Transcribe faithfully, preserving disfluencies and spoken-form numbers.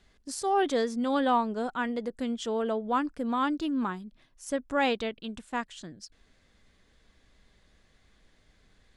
The soldiers, no longer under the control of one commanding mind, separated into factions.